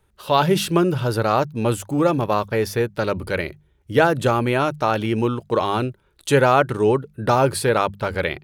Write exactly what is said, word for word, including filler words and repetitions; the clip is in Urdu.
خواہشمند حضرات مذکورہ مواقع سے طلب کریں یا جامعہ تعلیم القرآن چراٹ روڈ ڈاگ سے رابطہ کریں۔